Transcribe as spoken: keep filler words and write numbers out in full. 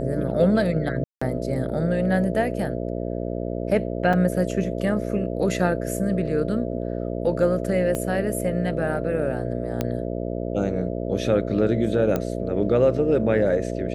Onunla ünlendi bence yani. Onunla ünlendi derken hep ben mesela çocukken full o şarkısını biliyordum. O Galata'yı vesaire seninle beraber öğrendim yani. Aynen. O şarkıları güzel aslında. Bu Galata da bayağı eski bir